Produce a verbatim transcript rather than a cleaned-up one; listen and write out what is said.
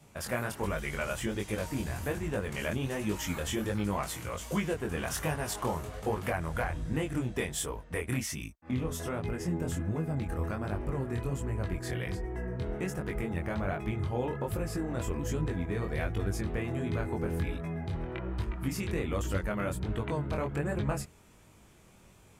Las canas por la degradación de queratina, pérdida de melanina y oxidación de aminoácidos. Cuídate de las canas con Organocal Negro Intenso de Grisi. Ilostra presenta su nueva microcámara Pro de dos megapíxeles. Esta pequeña cámara pinhole ofrece una solución de video de alto desempeño y bajo perfil. Visite ilostra cámaras punto com para obtener más